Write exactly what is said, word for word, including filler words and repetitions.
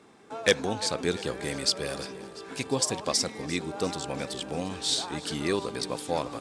É bom saber que alguém me espera, que gosta de passar comigo tantos momentos bons e que eu, da mesma forma,